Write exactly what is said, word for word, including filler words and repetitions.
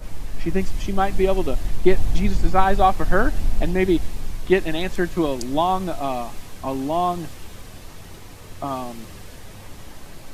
She thinks she might be able to get Jesus' eyes off of her and maybe get an answer to a long, uh, a long, um,